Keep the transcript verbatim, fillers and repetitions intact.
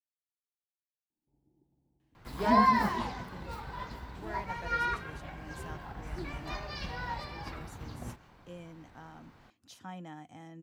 Yeah. We're in a better situation in South Korea and resources in um, China, and